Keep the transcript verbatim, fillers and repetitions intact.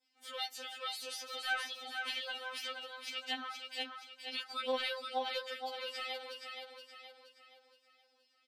il colore